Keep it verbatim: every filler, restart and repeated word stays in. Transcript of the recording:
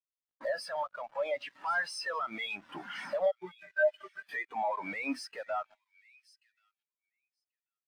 Essa é uma campanha de parcelamento. É uma oportunidade que o prefeito Mauro Mendes, que é dado